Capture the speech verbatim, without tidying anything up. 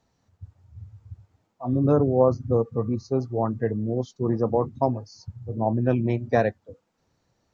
Another was the producers wanted more stories about Thomas, the nominal main character.